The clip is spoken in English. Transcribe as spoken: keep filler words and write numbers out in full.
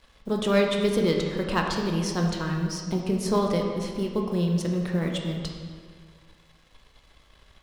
Little George visited her captivity sometimes and consoled it with feeble gleams of encouragement.